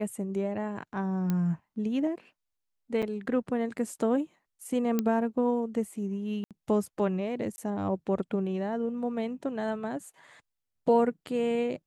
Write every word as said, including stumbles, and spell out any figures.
que ascendiera a líder del grupo en el que estoy. Sin embargo, decidí posponer esa oportunidad un momento nada más porque